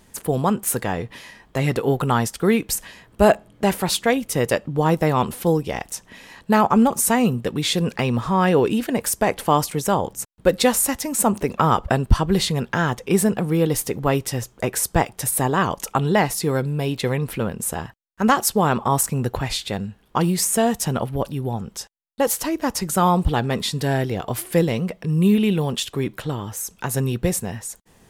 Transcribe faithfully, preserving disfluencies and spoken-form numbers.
four months ago. They had organised groups, but they're frustrated at why they aren't full yet. Now, I'm not saying that we shouldn't aim high or even expect fast results, but just setting something up and publishing an ad isn't a realistic way to expect to sell out unless you're a major influencer. And that's why I'm asking the question, are you certain of what you want? Let's take that example I mentioned earlier of filling a newly launched group class as a new business.